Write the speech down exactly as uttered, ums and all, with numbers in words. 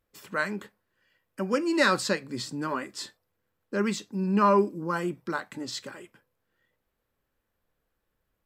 rank. And when you now take this knight, there is no way black can escape.